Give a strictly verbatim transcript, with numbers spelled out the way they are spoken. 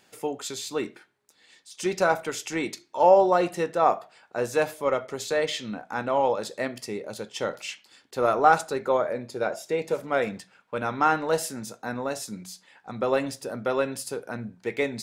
folks asleep. Street after street, all lighted up as if for a procession, and all as empty as a church, till at last I got into that state of mind when a man listens and listens and begins to and begins to and begins